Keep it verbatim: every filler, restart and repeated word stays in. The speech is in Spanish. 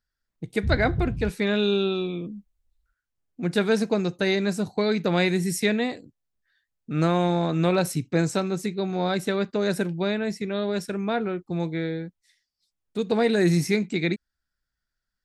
Es que es bacán porque al final, muchas veces cuando estáis en esos juegos y tomáis decisiones, no, no las hacís pensando así como, ay, si hago esto voy a ser bueno y si no voy a ser malo. Es como que tú tomáis la decisión que queréis.